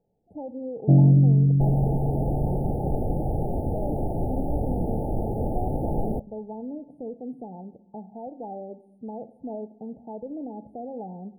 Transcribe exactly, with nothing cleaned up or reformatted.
Toby remembered the one-week safe and sound, a hardwired, smart smoke and carbon monoxide alarm,